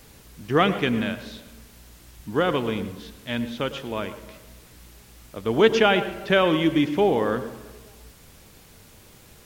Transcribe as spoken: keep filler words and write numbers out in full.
drunkenness, revelings, and such like, of the which I tell you before,